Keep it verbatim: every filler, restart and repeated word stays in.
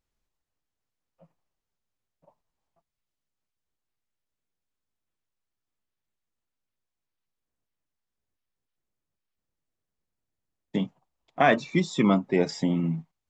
Sim. Ah, é difícil se manter assim